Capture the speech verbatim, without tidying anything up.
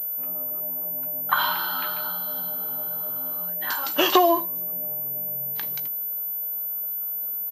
Oh, no. Oh!